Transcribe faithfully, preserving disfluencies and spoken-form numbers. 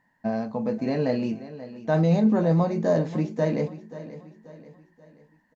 a competir en la elite. También el problema ahorita del freestyle es